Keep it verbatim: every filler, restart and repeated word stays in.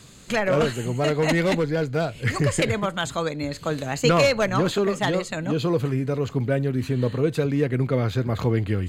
Claro. Claro, te compara conmigo, pues ya está. Nunca seremos más jóvenes, Koldo. Así no, que, bueno, yo solo, pensar yo, eso, ¿no? Yo solo felicitar los cumpleaños diciendo aprovecha el día que nunca vas a ser más joven que hoy.